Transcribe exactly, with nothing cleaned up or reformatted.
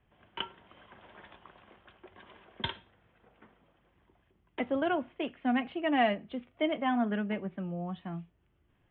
It's a little thick, so I'm actually going to just thin it down a little bit with some water.